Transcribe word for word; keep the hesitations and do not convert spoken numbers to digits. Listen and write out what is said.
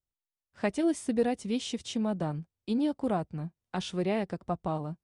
Хотелось собирать вещи в чемодан, и неаккуратно, а швыряя как попало.